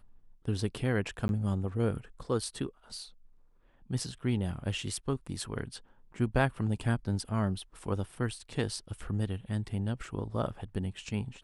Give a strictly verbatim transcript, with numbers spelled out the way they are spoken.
There's a carriage coming on the road, close to us." Missus Greenow, as she spoke these words, drew back from the captain's arms before the first kiss of permitted antenuptial love had been exchanged.